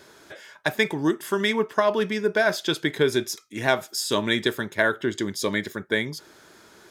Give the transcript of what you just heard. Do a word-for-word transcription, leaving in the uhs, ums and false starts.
I think Root for me would probably be the best, just because it's you have so many different characters doing so many different things.